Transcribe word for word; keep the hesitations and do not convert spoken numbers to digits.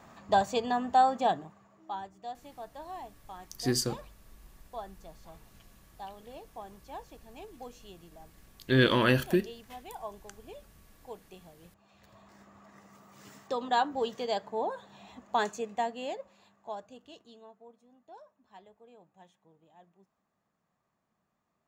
দশের নামটাও জানো? পাঁচ দশে কত হয়? পাঁচ দশে পঞ্চাশ হয়। তাহলে পঞ্চাশ এখানে বসিয়ে দিলাম। এইভাবে অঙ্কগুলি করতে হবে। তোমরা বইতে দেখো পাঁচের দাগের ক থেকে ইং পর্যন্ত ভালো করে অভ্যাস করবে। আর